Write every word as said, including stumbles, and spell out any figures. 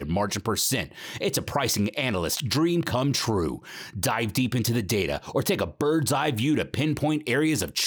margin percent. It's a pricing analyst's dream come true. Dive deep into the data or take a bird's eye view to pinpoint areas of